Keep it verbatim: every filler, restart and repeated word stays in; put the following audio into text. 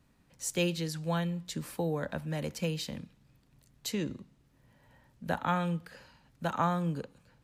Stages one to four of meditation. Two, the Ang, the Ang